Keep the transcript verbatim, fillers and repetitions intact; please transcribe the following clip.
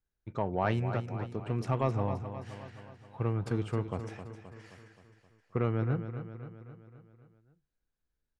그러니까 와인 같은 것도 좀 사가서 그러면 되게 좋을 것 같아. 그러면은